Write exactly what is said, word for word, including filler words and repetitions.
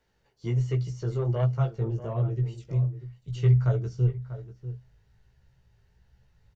yedi sekiz sezon daha tertemiz devam edip hiçbir içerik kaygısı